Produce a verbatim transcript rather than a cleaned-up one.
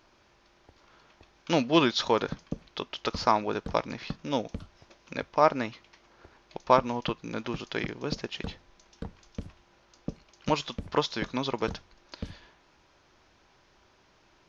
Ну, будуть сходи. Тут, тут так само буде парний вхід. Ну, не парний. Бо парного тут не дуже то і вистачить. Може тут просто вікно зробити.